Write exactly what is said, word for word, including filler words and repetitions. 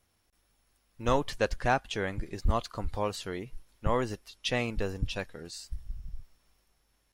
Note that capturing is not compulsory, nor is it chained as in checkers.